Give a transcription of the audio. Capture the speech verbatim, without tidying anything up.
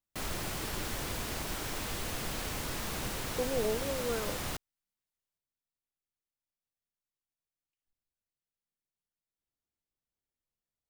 너무 어려워요.